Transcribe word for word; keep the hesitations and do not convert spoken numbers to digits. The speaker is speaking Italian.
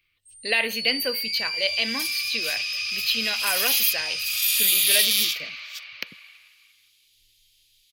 La residenza ufficiale è Mount Stewart, vicino a Rothesay, sull'isola di Bute.